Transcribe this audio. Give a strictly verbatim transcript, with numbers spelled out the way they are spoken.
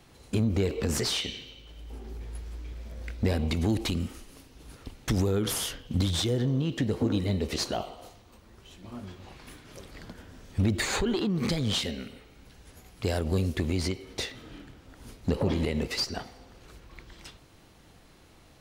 in their possession. They are devoting towards the journey to the Holy Land of Islam with full intention. They are going to visit the Holy Land of Islam.